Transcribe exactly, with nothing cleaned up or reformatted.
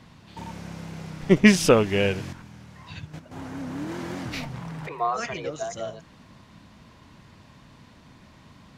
He's so good. Like he knows it's that.